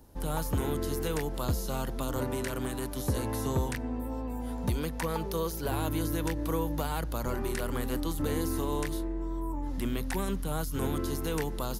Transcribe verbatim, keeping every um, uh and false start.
Estas noches debo pasar para olvidarme de tu sexo. Dime cuántos labios debo probar para olvidarme de tus besos. Dime cuántas noches debo pasar.